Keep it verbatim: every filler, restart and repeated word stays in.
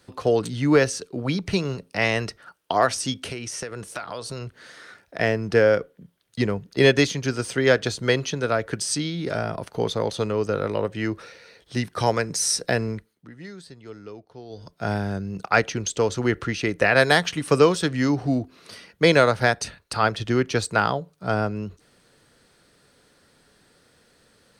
called U S Weeping and R C K seven thousand. And, uh, you know, in addition to the three I just mentioned that I could see, uh, of course, I also know that a lot of you leave comments and reviews in your local um, iTunes store. So we appreciate that. And actually, for those of you who may not have had time to do it just now, um,